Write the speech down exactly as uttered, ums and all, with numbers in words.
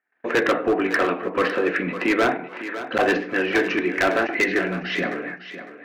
Feta pública la proposta definitiva, la destinació adjudicada és irrenunciable.